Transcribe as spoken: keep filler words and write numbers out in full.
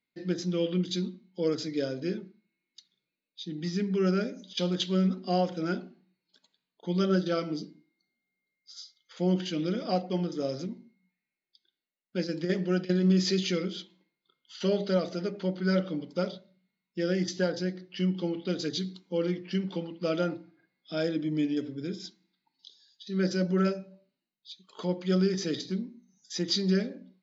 metninde olduğum için orası geldi. Şimdi bizim burada çalışmanın altına kullanacağımız fonksiyonları atmamız lazım. Mesela de, burada denemeyi seçiyoruz. Sol tarafta da popüler komutlar ya da istersek tüm komutları seçip oradaki tüm komutlardan ayrı bir menü yapabiliriz. Şimdi mesela burada kopyalıyı seçtim. Seçince